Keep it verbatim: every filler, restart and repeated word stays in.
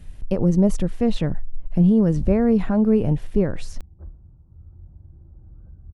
It was Mister Fisher, and he was very hungry and fierce.